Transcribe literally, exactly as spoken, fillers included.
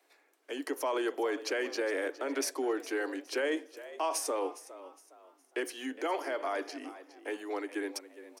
And you can follow your boy J J at underscore Jeremy J. Also, if you don't have I G and you want to get into